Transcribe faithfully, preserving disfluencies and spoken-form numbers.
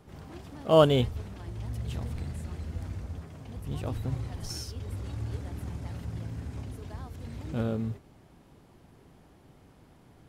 Oh, nee. Bin ich aufgehen. Bin ich aufgehen. Yes. Ähm.